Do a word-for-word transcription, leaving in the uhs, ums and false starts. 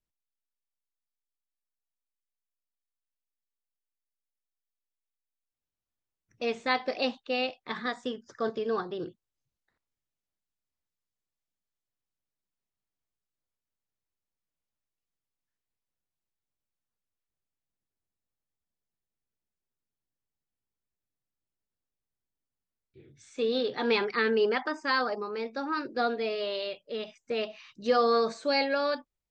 Exacto, es que, ajá, sí, continúa, dime. Sí, a mí, a, a mí me ha pasado, hay momentos don- donde este, yo suelo